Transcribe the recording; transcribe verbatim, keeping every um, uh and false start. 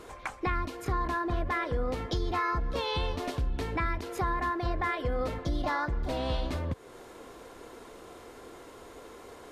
나처럼 해봐요 이렇게. 나처럼 해봐요 이렇게.